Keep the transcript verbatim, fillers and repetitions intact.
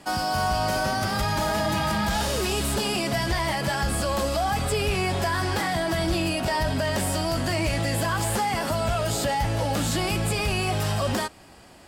Міцні тенета золоті, та не мені тебе судити за все хороше у житті. Одна